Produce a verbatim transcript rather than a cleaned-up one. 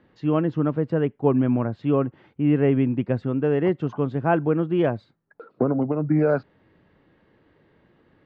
una fecha de conmemoración y de reivindicación de derechos. Concejal, buenos días. Bueno, muy buenos días.